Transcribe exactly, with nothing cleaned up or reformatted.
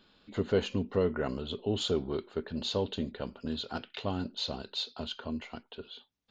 Professional programmers also work for consulting companies at client sites as contractors.